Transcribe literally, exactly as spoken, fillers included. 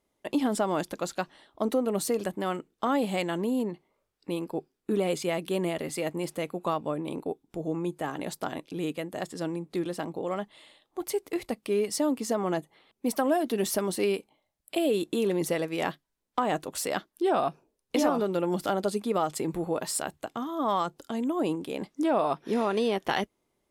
No ihan samoista, koska on tuntunut siltä, että ne on aiheina niin, niin kuin yleisiä ja geneerisiä, että niistä ei kukaan voi niin kuin puhua mitään jostain liikenteestä. Se on niin tylsän kuuloinen. Mutta sitten yhtäkkiä se onkin semmoinen, että mistä on löytynyt semmoisia ei-ilmiselviä ajatuksia. Joo. Ja Joo. se on tuntunut musta aina tosi kivalta siinä puhuessa, että aah, ai noinkin. Joo, Joo niin, että et,